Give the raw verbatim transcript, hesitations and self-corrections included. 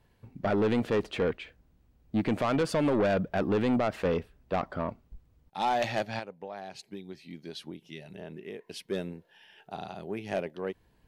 by Living Faith Church. You can find us on the web at living by faith dot com. I have had a blast being with you this weekend, and it's been, uh, we had a great